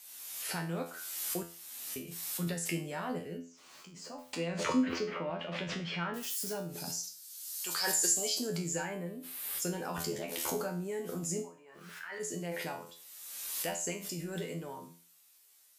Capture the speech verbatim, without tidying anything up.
Fanuc und Und das Geniale ist, die Software prüft sofort, ob das mechanisch zusammenpasst. Du kannst es nicht nur designen, sondern auch direkt programmieren und simulieren. Alles in der Cloud. Das senkt die Hürde enorm.